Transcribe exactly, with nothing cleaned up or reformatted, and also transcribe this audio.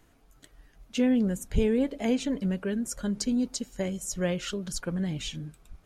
During this period, Asian immigrants continued to face racial discrimination.